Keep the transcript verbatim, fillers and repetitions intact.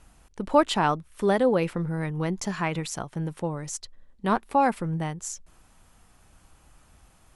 The poor child fled away from her and went to hide herself in the forest, not far from thence.